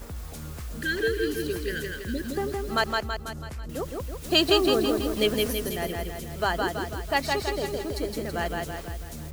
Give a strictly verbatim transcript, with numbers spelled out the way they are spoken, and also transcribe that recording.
నిర్వహిస్తున్నారు. వారు కర్షకులకు చెందిన వారు.